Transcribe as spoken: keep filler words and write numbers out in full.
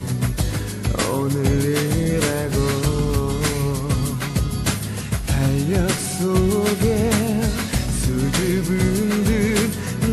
오늘이라고 달력 속에 수줍은 듯